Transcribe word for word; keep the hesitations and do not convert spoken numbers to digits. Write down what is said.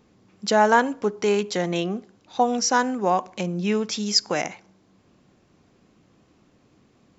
Jalan Puteh Jerneh, Hong San Walk and Yew Tee Square